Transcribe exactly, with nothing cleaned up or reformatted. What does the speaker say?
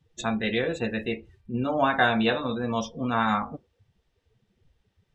anteriores, es decir, no ha cambiado, no tenemos una